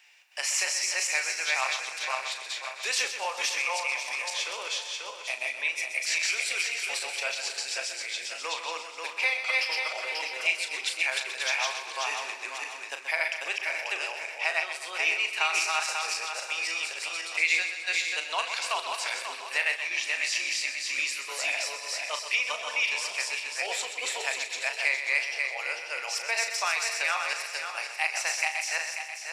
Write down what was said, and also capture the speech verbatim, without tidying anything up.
assessing the heaven of house. This report was maintained by the church and maintained exclusively for the judgment of assassinations alone. The care and control order dictates which parent of the house will live with. The parent with the will handles daily tasks such as meals, transportation. The non-custodial parent will then usually receive reasonable access. A penal leaders can also be attached to that care and order, specifying scenarios like access, access,